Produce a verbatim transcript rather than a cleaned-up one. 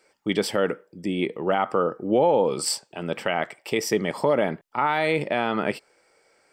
We just heard the rapper Woz and the track Que Se Mejoren. I am a